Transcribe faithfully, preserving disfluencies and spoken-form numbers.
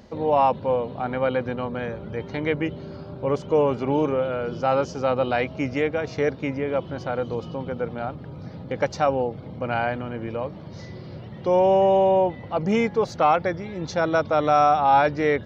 वो आप आने वाले दिनों में देखेंगे भी, और उसको ज़रूर ज़्यादा से ज़्यादा लाइक कीजिएगा, शेयर कीजिएगा अपने सारे दोस्तों के दरमियान। एक अच्छा वो बनाया इन्होंने व्लॉग। तो अभी तो स्टार्ट है जी, इंशाल्लाह ताला आज एक